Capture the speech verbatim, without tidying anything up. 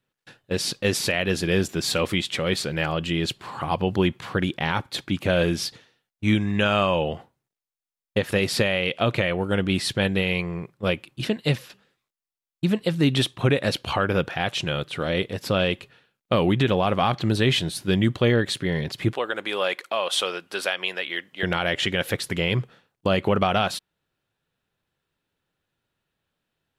as as sad as it is, the Sophie's Choice analogy is probably pretty apt, because you know, if they say, okay, we're going to be spending, like, even if even if they just put it as part of the patch notes, right? It's like, oh, we did a lot of optimizations to the new player experience. People are going to be like, oh, so that, does that mean that you're you're not actually going to fix the game? Like, what about us?